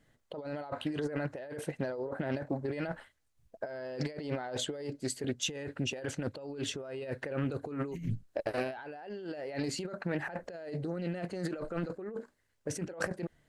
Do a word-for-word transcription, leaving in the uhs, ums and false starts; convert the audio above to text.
طبعا الملعب كبير زي ما انت عارف، احنا لو رحنا هناك وجرينا آه، جري مع شوية استرتشات، مش عارف نطول شوية الكلام ده كله. آه، على الأقل يعني سيبك من حتى الدهون إنها تنزل أو الكلام ده كله، بس أنت لو أخدت